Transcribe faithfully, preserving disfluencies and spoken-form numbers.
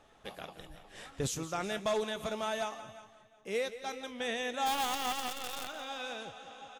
करते हैं। ते सुल्ताने बाऊ ने फरमाया ए तन मेरा